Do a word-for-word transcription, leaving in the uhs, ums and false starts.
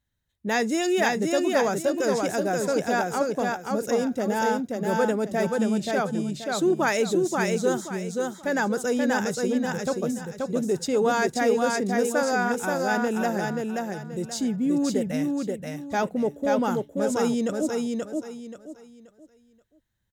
Najeriya da ta buga wasan ƙarshe a gasar ta AFCON matsayinta na gaba da mataki sha hudu. Super Eagles yanzu tana matsayi na ashirin da takwas duk da cewa ta yi rashin nasara a ranar Lahadi da ci biyu da ɗaya. Ta kuma koma matsayi na uku.